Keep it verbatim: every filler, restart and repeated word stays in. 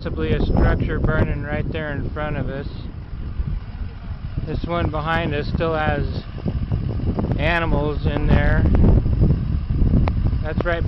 Possibly a structure burning right there in front of us. This one behind us still has animals in there. That's right